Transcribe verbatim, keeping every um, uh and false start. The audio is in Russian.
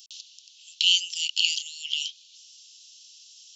Бинго и Роли.